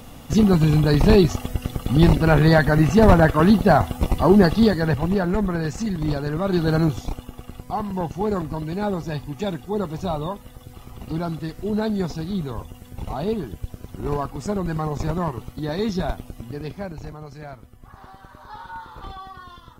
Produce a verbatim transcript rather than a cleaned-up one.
ciento sesenta y seis, mientras le acariciaba la colita a una guía que respondía al nombre de Silvia, del barrio de Lanús. Ambos fueron condenados a escuchar Cuero Pesado durante un año seguido. A él lo acusaron de manoseador y a ella de dejarse manosear.